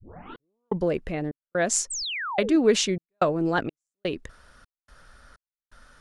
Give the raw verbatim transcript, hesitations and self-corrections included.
Blade panted Chris. I do wish you'd go and let me sleep.